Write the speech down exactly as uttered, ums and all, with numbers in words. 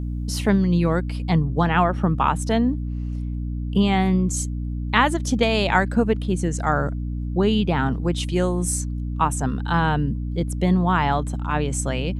from New York and one hour from Boston. And as of today, our COVID cases are way down, which feels awesome. Um, it's been wild, obviously.